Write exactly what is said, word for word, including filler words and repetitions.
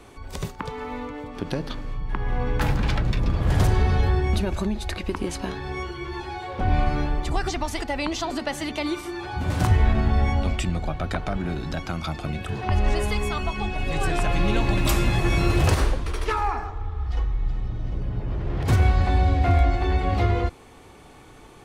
Peut-être. Tu m'as promis de t'occuper de Gaspard. Tu crois que j'ai pensé que t'avais une chance de passer les qualifs? Donc tu ne me crois pas capable d'atteindre un premier tour? Parce que je sais que c'est important pour toi. Ça, ça fait mille ans qu'on est parle.